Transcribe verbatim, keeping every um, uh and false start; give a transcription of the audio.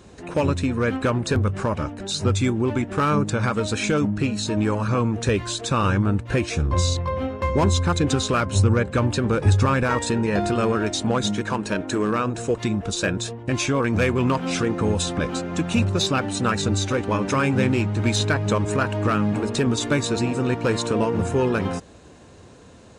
Quality red gum timber products that you will be proud to have as a showpiece in your home takes time and patience. Once cut into slabs, the red gum timber is dried out in the air to lower its moisture content to around fourteen percent, ensuring they will not shrink or split. To keep the slabs nice and straight while drying, they need to be stacked on flat ground with timber spacers evenly placed along the full length.